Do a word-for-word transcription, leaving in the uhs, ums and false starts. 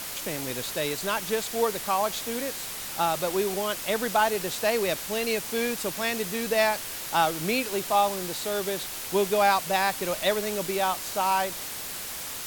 family to stay. It's not just for the college students, uh, but we want everybody to stay. We have plenty of food, so plan to do that. Uh, immediately following the service, we'll go out back. It'll, everything will be outside.